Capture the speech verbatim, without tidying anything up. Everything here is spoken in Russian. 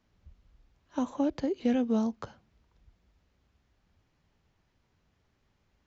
охота и рыбалка